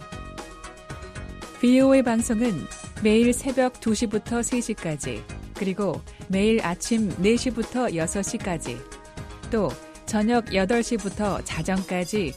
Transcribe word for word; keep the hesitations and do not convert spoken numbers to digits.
브이오에이 방송은 매일 새벽 두 시부터 세 시까지, 그리고 매일 아침 네 시부터 여섯 시까지, 또 저녁 여덟 시부터 자정까지